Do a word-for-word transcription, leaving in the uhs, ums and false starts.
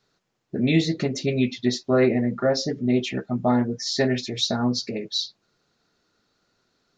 The music continued to display an aggressive nature combined with sinister soundscapes.